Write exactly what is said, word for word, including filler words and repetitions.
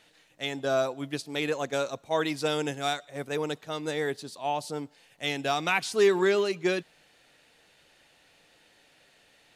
And uh, we've just made it like a, a party zone. And if they want to come there, it's just awesome. And I'm um, actually a really good